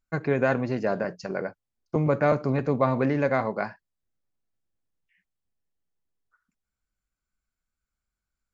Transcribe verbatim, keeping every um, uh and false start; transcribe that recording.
का किरदार मुझे ज्यादा अच्छा लगा। तुम बताओ, तुम्हें तो बाहुबली लगा होगा।